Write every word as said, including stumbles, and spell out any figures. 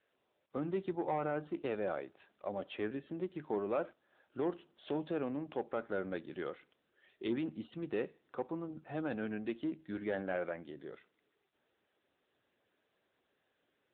Öndeki bu arazi eve ait ama çevresindeki korular Lord Southeron'un topraklarına giriyor. Evin ismi de kapının hemen önündeki gürgenlerden geliyor.